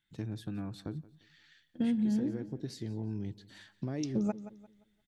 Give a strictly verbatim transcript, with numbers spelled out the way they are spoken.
internacional, sabe? Acho que isso aí vai Uhum. acontecer em algum momento. Mas Vai.